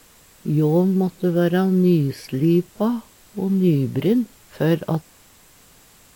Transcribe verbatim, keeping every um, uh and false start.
Ljåen måtte være nyslipa og nybrinn for at